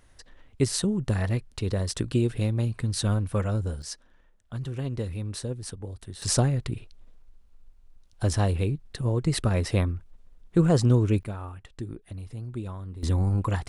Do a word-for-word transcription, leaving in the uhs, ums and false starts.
is so directed as to give him a concern for others and to render him serviceable to society. As I hate or despise him who has no regard to anything beyond his own gratification.